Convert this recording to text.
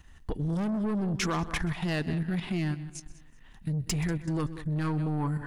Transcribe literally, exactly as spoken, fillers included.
But one woman dropped her head in her hands and dared look no more.